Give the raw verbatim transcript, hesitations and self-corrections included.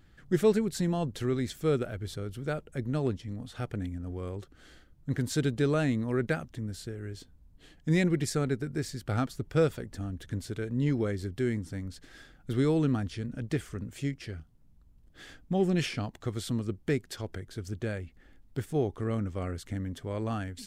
We felt it would seem odd to release further episodes without acknowledging what's happening in the world, and considered delaying or adapting the series. In the end, we decided that this is perhaps the perfect time to consider new ways of doing things, as we all imagine a different future. More Than a Shop covers some of the big topics of the day, before coronavirus came into our lives,